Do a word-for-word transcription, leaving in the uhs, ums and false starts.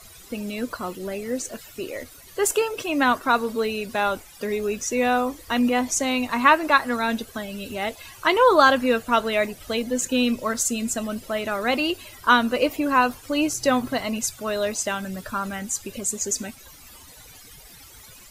something new called Layers of Fear. This game came out probably about three weeks ago, I'm guessing. I haven't gotten around to playing it yet. I know a lot of you have probably already played this game or seen someone play it already, um, but if you have, please don't put any spoilers down in the comments because this is my